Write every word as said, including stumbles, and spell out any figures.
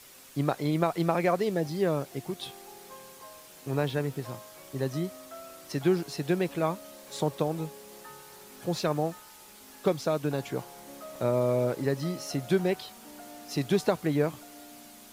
Il m'a il m'a il m'a regardé, il m'a dit euh, écoute, on n'a jamais fait ça. Il a dit ces deux ces deux mecs là s'entendent foncièrement comme ça de nature. Euh, il a dit ces deux mecs, ces deux star players